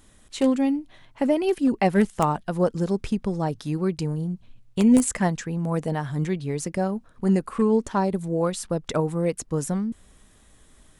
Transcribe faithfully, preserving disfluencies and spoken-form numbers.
Children, have any of you ever thought of what little people like you were doing in this country more than a hundred years ago, when the cruel tide of war swept over its bosom?